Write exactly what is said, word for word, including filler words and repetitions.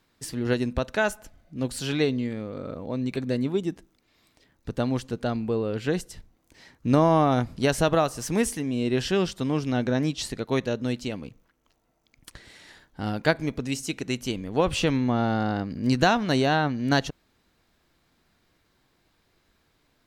записывали уже один подкаст, но, к сожалению, он никогда не выйдет, потому что там была жесть. Но я собрался с мыслями и решил, что нужно ограничиться какой-то одной темой. Как мне подвести к этой теме? В общем, недавно я начал